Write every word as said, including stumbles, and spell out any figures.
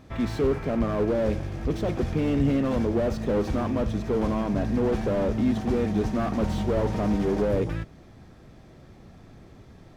Surf coming our way. Looks like the Panhandle on the west coast, not much is going on. That north uh, east wind, just not much swell coming your way.